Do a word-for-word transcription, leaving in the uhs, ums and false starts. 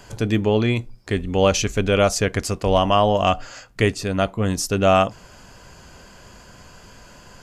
Vtedy boli, keď bola ešte federácia, keď sa to lámalo a keď nakoniec teda